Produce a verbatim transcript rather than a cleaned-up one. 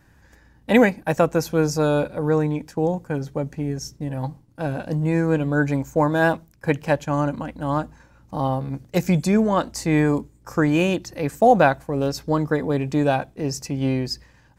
Anyway, I thought this was a, a really neat tool because WebP is, you know, a, a new and emerging format. Could catch on, it might not. Um, if you do want to create a fallback for this, one great way to do that is to use